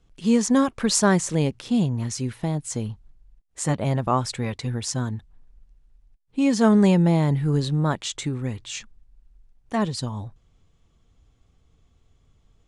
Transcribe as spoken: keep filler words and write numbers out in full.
"He is not precisely a king, as you fancy," said Anne of Austria to her son. "He is only a man who is much too rich. That is all."